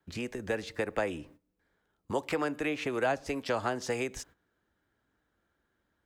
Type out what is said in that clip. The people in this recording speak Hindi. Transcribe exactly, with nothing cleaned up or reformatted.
जीत दर्ज कर पाई। मुख्यमंत्री शिवराज सिंह चौहान सहित